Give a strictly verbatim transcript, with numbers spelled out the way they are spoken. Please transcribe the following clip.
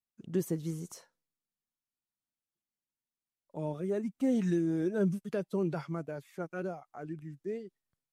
de cette visite? En réalité, le- l'invitation d'Ahmad al-Shara à l'Élysée